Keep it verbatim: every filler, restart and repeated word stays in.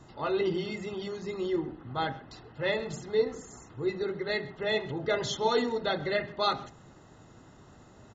Only he is using you. But friends means, who is your great friend, who can show you the great path.